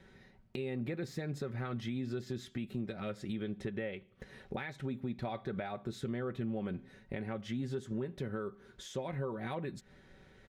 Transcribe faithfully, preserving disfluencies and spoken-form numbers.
and get a sense of how Jesus is speaking to us even today. Last week we talked about the Samaritan woman and how Jesus went to her, sought her out. It's